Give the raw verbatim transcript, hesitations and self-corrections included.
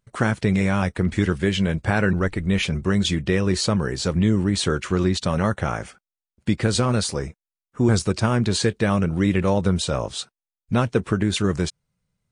Crafting A I computer vision and pattern recognition brings you daily summaries of new research released on arXiv. Because honestly, who has the time to sit down and read it all themselves? Not the producer of this